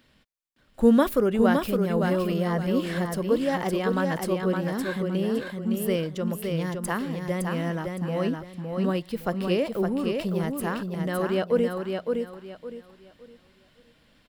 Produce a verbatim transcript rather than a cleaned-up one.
Kuma bũrũri wa Kenya ũheo wĩyathi, atongoria arĩa manatongoria nĩ Mzee Jomo Kenyatta, Daniel Arap Moi, Mwai Kibaki, Uhuru Kenyatta na ũrĩa ũrĩ